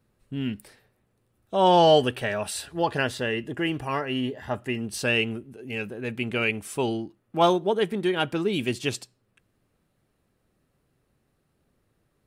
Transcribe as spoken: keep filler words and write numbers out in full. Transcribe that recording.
Hmm. Oh, the chaos. What can I say? The Green Party have been saying, you know, they've been going full... Well, what they've been doing, I believe, is just